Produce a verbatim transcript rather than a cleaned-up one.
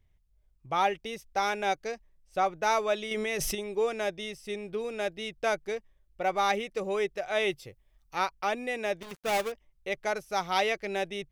बाल्टिस्तानक शब्दावलीमे शिङ्गो नदी सिन्धु नदी तक प्रवाहित होइत अछि आ अन्य नदीसब एकर सहायक नदी थिक।